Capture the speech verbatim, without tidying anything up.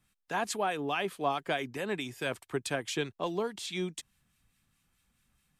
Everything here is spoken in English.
That's why LifeLock Identity Theft Protection alerts you to